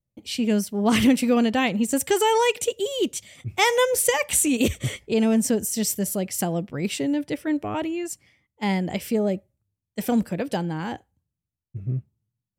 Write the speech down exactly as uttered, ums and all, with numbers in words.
She goes, well, why don't you go on a diet? And he says, because I like to eat and I'm sexy, you know? And so it's just this like celebration of different bodies. And I feel like the film could have done that. Mm-hmm.